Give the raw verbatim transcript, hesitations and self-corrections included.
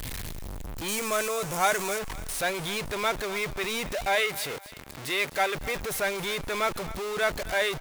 ई मनोधर्म संगीतमक विपरीत अछि जे कल्पित संगीतमक पूरक अछि।